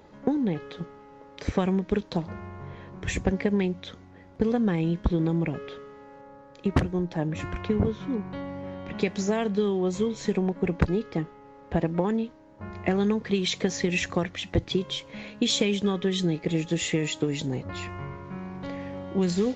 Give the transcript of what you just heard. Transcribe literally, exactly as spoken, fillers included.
um neto, de forma brutal, por espancamento, pela mãe e pelo namorado. E perguntamos porquê o azul? Porque apesar do azul ser uma cor bonita, para Bonnie, ela não queria esquecer os corpos batidos e cheios de nódoas negras dos seus dois netos. O azul